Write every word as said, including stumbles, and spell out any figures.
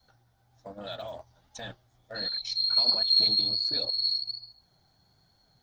For not at all. ten. Very nice. How much pain do you feel?